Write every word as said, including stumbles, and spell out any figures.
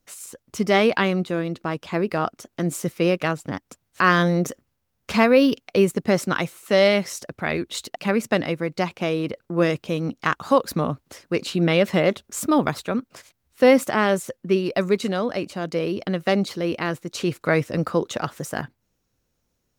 Today I am joined by Kerry Gott and Sophia Gasnet. And Kerry is the person that I first approached. Kerry spent over a decade working at Hawksmoor, which you may have heard, small restaurant, first as the original H R D and eventually as the Chief Growth and Culture Officer.